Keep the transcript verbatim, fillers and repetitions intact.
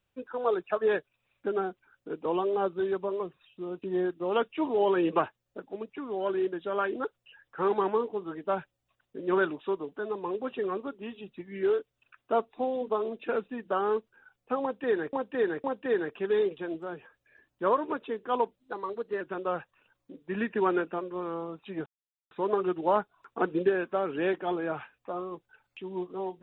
정말 차비에 그는 돌랑아즈 여방을 저기 돌아 쭉 올라이봐. 그러면 쭉 올라이는데 잘라이나 강마만 거기다 요에 룩소도 때는 망보신 안도 디지 지금 다 통당 철시당 정말 때네 정말 때네 정말 때네 개인 전자 여러 번째 깔로 망보대 단다 딜리티 완에 단도 지금 소나가도와 아 근데 다 레갈이야 다 주